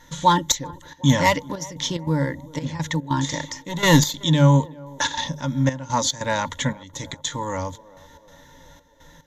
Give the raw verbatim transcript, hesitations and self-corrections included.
Want to. Yeah. That was the key word. They have to want it. It is. You know, Meadow House I had an opportunity to take a tour of.